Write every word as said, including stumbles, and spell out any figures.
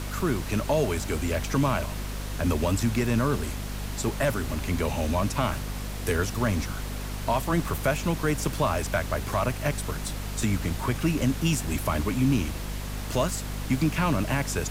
Crew can always go the extra mile, and the ones who get in early so everyone can go home on time. There's Grainger, offering professional-grade supplies backed by product experts so you can quickly and easily find what you need. Plus, you can count on access